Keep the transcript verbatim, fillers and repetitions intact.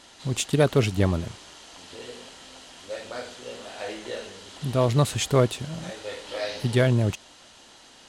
Учителя тоже демоны. Должно существовать идеальное учитель.